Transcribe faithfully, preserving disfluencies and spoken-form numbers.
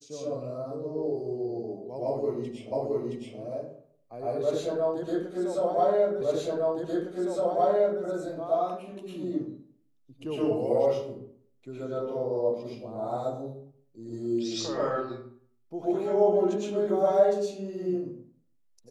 o algoritmo, algoritmo, né? Aí vai chegar um tempo que ele só vai, vai chegar um tempo que ele só vai apresentar aquilo que, que eu gosto, que eu já estou acostumado. E porque o algoritmo ele vai te